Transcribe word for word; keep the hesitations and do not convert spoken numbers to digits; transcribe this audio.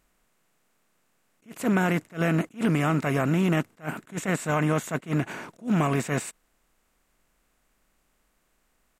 Itse määrittelen ilmiantajan niin, että kyseessä on jossakin kummallisessa